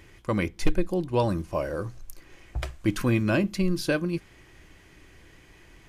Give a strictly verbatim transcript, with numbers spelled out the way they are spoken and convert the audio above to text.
from a typical dwelling fire between nineteen seventy